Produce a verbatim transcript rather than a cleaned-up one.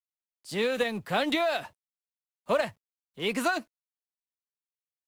充電完了。ほら、行くぞ。